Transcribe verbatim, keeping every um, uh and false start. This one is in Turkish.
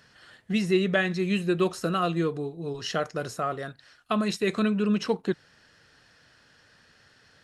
Vizeyi bence yüzde doksanı alıyor bu, bu şartları sağlayan. Ama işte ekonomik durumu çok kötü